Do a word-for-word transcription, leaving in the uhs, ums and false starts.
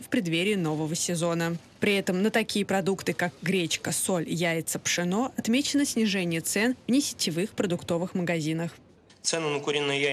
в преддверии нового сезона. При этом на такие продукты, как гречка, соль, яйца, пшено, отмечено снижение цен в несетевых продуктовых магазинах. Цены на куриные яйца